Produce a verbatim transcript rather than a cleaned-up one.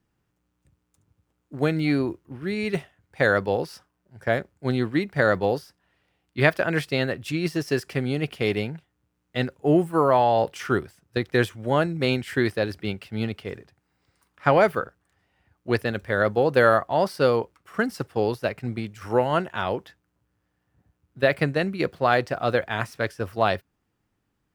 when you read parables, okay, when you read parables, you have to understand that Jesus is communicating an overall truth. Like there's one main truth that is being communicated. However, within a parable, there are also principles that can be drawn out that can then be applied to other aspects of life.